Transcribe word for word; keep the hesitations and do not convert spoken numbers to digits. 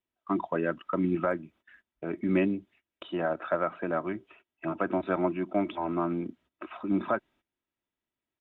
incroyable, comme une vague euh, humaine qui a traversé la rue. Et en fait, on s'est rendu compte en un, une fraction